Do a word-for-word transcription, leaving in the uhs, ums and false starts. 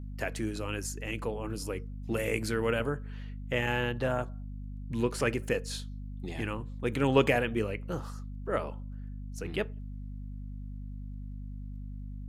tattoos on his ankle, on his like legs or whatever, and uh, looks like it fits. Yeah. You know, like you don't look at it and be like, ugh, bro. It's like, mm. yep.